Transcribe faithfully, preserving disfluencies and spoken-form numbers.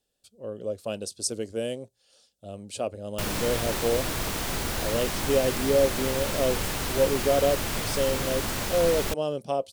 or like find a specific thing. Um, shopping online is very helpful. I like the idea of, being, of what we brought up, saying like, oh, like the mom and pop